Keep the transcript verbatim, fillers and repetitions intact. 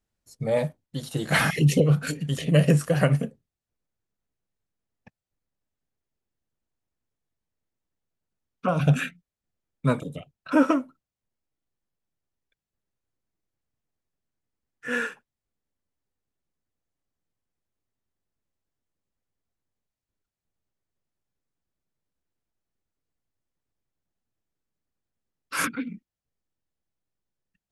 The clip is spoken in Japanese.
ですね。生きていかないといけないですからね。なんとか。